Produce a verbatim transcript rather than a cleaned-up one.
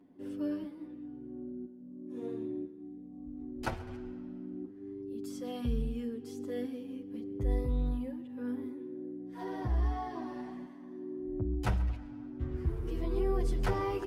You'd say you'd stay, but then you'd run. Giving you what you like.